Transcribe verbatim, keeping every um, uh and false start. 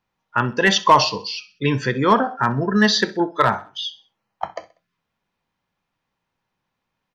amb tres cossos, l'inferior amb urnes sepulcrals.